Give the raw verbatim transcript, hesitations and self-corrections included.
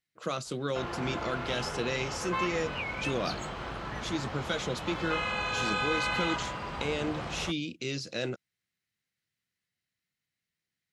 across the world to meet our guest today, Cynthia Joy. She's a professional speaker, she's a voice coach, and she is an